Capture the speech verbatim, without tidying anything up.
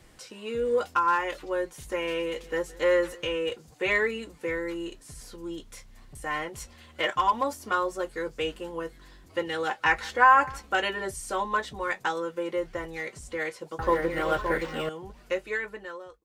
To you, I would say this is a very, very sweet scent. It almost smells like you're baking with vanilla extract, but it is so much more elevated than your stereotypical vanilla perfume. If you're a vanilla